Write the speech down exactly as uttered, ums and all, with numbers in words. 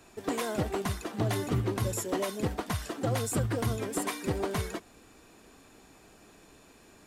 පියාගෙන මලු දිලු ගසලන දවසක හවසක